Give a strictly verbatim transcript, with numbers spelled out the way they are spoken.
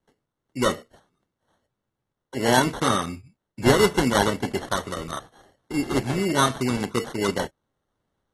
you know, long term, the other thing that I don't think is talked about enough, if you want to win the Eclipse Award that